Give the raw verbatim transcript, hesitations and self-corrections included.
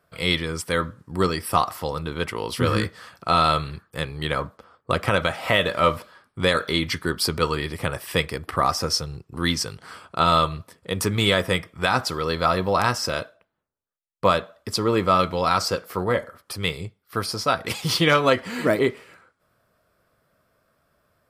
ages, they're really thoughtful individuals, really. Mm-hmm. Um, and, you know, like kind of ahead of their age group's ability to kind of think and process and reason. Um, and to me, I think that's a really valuable asset, but it's a really valuable asset for where? To me, for society, you know, like, right. It,